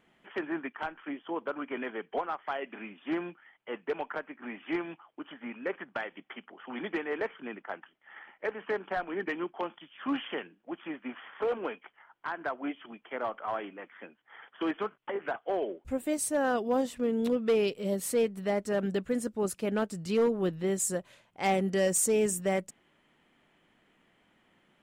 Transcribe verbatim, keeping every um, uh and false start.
in the country so that we can have a bona fide regime, a democratic regime which is elected by the people. So we need an election in the country. At the same time, we need a new constitution, which is the framework under which we carry out our elections. So it's not either or. Professor Washington Ncube has said that um, the principals cannot deal with this uh, and uh, says that